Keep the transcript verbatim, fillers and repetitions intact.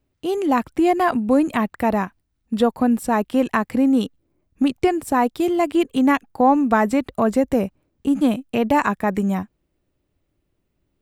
ᱤᱧ ᱞᱟᱹᱠᱛᱤᱭᱟᱱᱟᱜ ᱵᱟᱹᱧ ᱟᱴᱠᱟᱨᱟ ᱡᱚᱠᱷᱚᱱ ᱥᱟᱭᱠᱮᱞ ᱟᱹᱠᱷᱨᱤᱧᱤᱡ ᱢᱤᱫᱴᱟᱝ ᱥᱟᱭᱠᱮᱞ ᱞᱟᱹᱜᱤᱫ ᱤᱧᱟᱹᱜ ᱠᱚᱢ ᱵᱟᱡᱮᱴ ᱚᱡᱮᱛᱮ ᱤᱧᱮ ᱮᱸᱰᱟᱜ ᱟᱠᱟᱫᱤᱧᱟᱹ ᱾